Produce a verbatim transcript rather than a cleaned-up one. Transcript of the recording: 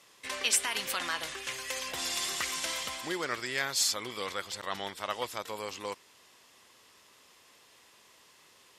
Estar informado. Muy buenos días, saludos de José Ramón Zaragoza a todos los